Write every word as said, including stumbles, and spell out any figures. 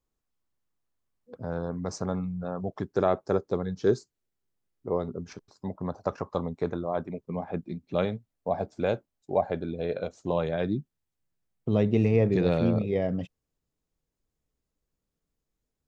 آه، مثلا ممكن تلعب ثلاث تمارين شيست، اللي هو مش ممكن ما تحتاجش اكتر من كده، اللي هو عادي ممكن واحد انكلاين، واحد فلات، واحد اللي هي فلاي عادي. اللاي دي اللي هي بيبقى فيه كده. مش